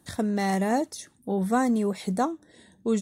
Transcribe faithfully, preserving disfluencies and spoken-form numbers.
خمارات وفاني وحدة